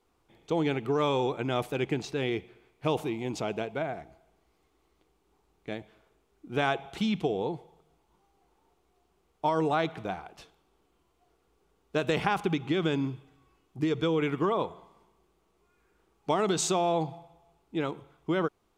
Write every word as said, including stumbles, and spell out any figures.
It's only going to grow enough that it can stay healthy inside that bag. Okay? That people are like that. That they have to be given the ability to grow. Barnabas saw, you know, whoever